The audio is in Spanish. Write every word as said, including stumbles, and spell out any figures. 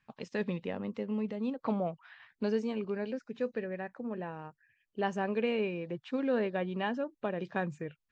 esto definitivamente es muy dañino, como, no sé si alguna vez lo escuchó, pero era como la, la sangre de, de chulo, de gallinazo para el cáncer.